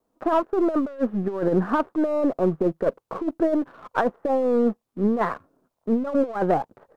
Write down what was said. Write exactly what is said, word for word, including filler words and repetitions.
Council members Jordan Huffman and Jacob Coupin are saying, nah, no more of that.